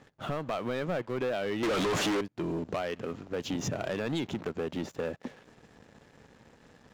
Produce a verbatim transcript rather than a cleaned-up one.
Huh? But whenever I go there, I already got no feel to buy the veggies, ah, and I need to keep the veggies there.